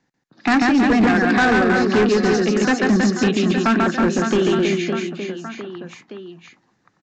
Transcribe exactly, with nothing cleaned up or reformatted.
As he went out, Carlos gives his acceptance speech in front of the stage.